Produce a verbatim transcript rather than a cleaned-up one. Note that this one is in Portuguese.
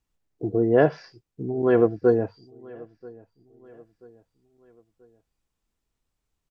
Do I F? Não lembro do I F.